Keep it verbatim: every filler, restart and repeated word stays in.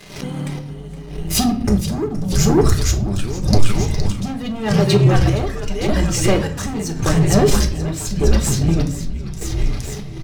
Bonjour, bonjour, bonjour. Bienvenue à Radio Boisvert, quatre-vingt-dix-sept treize point neuf. Merci d'être ici.